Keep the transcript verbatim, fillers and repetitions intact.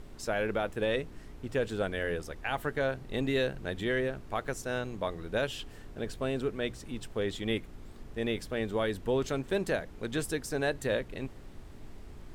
excited about today, he touches on areas like Africa, India, Nigeria, Pakistan, Bangladesh, and explains what makes each place unique. Then he explains why he's bullish on fintech, logistics, and edtech, and